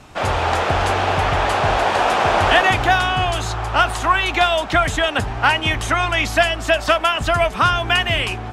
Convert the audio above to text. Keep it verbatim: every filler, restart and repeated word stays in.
In it goes! A three-goal cushion, and you truly sense it's a matter of how many.